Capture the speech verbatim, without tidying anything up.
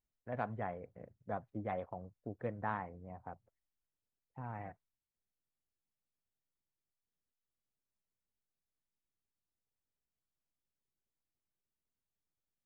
ระดับใหญ่เอ่อแบบใหญ่ของ Google ได้อย่างเงี้ยครับใช่